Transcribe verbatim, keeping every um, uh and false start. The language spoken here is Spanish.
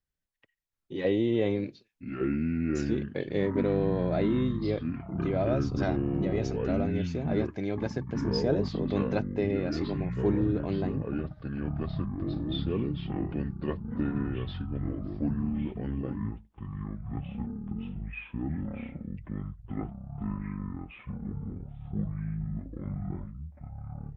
Y ahí, ahí- Y ahí, sí, ahí, eh, eh, pero ahí lle- sí, eh, eh, llevabas, o sea, ya habías pero entrado a la ahí universidad, ¿habías tenido clases presenciales llevabas, o o tú sea, ya entraste así habías como entrado a la full universidad, online? ¿habías tenido clases presenciales o tú entraste así como full online? ¿Habías tenido clases presenciales o tú entraste así como full online?